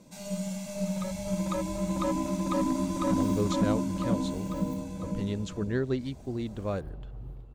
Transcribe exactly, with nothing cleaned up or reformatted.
Among those now in council, opinions were nearly equally divided.